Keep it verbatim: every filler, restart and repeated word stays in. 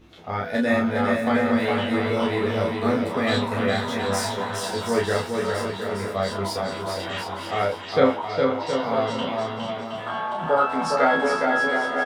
Uh, and then uh, finally, the ability to have unplanned interactions is really dropped to twenty-five percent. Uh, so, so, so, um, Mark and Scott, Scott, Scott.